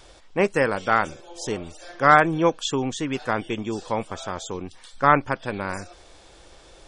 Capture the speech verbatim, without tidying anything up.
ในแต่ละด้านเช่นการยกสูงชีวิตการเป็นอยู่ของประชาชนการพัฒนา